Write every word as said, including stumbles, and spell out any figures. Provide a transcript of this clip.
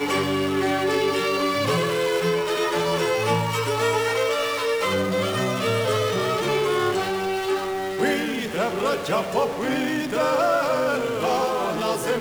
Браття побите.